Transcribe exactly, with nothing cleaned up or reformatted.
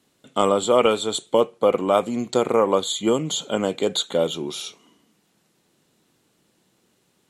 Aleshores es pot parlar d'interrelacions en aquests casos.